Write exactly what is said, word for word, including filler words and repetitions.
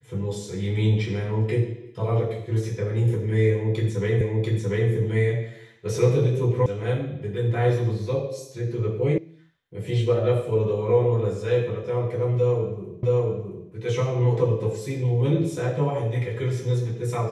في النص يمين شمال، ممكن طلع لك اكيورسي ثمانين في المية، ممكن سبعين، ممكن سبعين في المية. بس لو انت اديته برومبت تمام باللي انت عايزه بالظبط ستريت تو ذا بوينت، مفيش بقى لف ولا دوران ولا ازيك ولا بتاع الكلام ده، وبتشرح النقطه بالتفصيل ممل، ساعتها هو هيديك اكيورسي بنسبه تسعة